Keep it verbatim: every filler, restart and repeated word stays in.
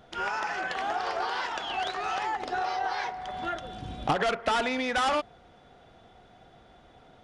अगर तालीमी इदारों